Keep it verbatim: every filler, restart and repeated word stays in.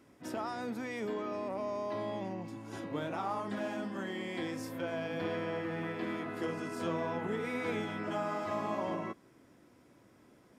Times we will hold when our memories fade, 'cause it's all we know.